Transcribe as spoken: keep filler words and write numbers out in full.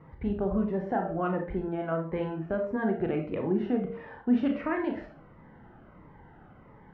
people who just have one opinion on things. That's not a good idea. We should we should try and ex-